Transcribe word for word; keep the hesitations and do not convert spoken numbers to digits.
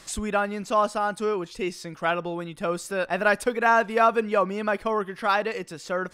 sweet onion sauce onto it, which tastes incredible when you toast it. And then I took it out of the oven. Yo, me and my coworker tried it. It's a certified